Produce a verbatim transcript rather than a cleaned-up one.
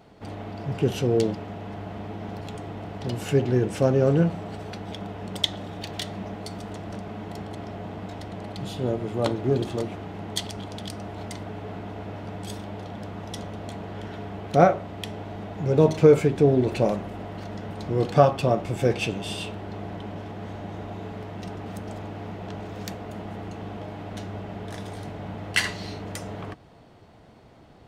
It gets all, all fiddly and funny on you. So that was running beautifully. But we're not perfect all the time. We're part-time perfectionists.